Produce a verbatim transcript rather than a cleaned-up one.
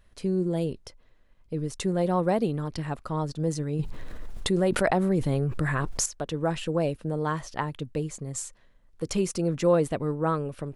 Too late. It was too late already not to have caused misery. Too late for everything, perhaps, but to rush away from the last act of baseness, the tasting of joys that were wrung from